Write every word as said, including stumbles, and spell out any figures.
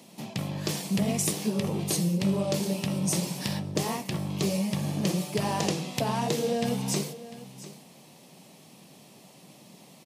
Mexico to New Orleans and back again. We got a bottle of tequila.